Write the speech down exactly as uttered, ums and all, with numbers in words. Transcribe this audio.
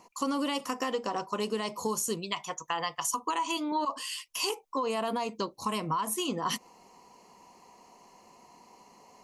このぐらいかかるからこれぐらい工数見なきゃとか、なんかそこら辺を結構やらないとこれまずいな。